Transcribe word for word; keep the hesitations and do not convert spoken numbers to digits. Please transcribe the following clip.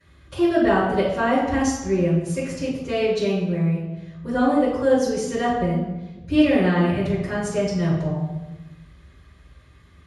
Came about that at five past three on the sixteenth day of January, with only the clothes we stood up in, Peter and I entered Constantinople.